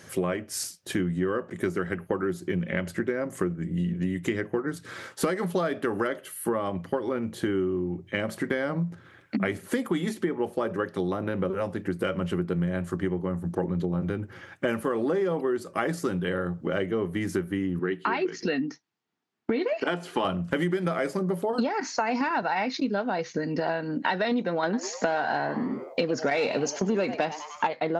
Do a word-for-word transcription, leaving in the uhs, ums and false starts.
flights to Europe because their headquarters in Amsterdam for the, the U K headquarters. So I can fly direct from Portland to Amsterdam. I think we used to be able to fly direct to London, but I don't think there's that much of a demand for people going from Portland to London. And for layovers, Iceland Air, I go vis-a-vis Reykjavik. Iceland? Really? That's fun. Have you been to Iceland before? Yes, I have. I actually love Iceland. Um, I've only been once, but um, it was great. It was probably like best. I, I love